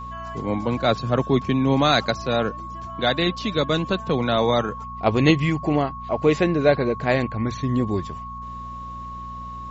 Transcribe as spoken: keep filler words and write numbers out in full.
domin bunƙasa harkokin noma a ƙasar. Ga dai ci gaban tattaunawar. Abu na biyu kuma akwai sanda zaka ga kayan kamar sun yi bojo.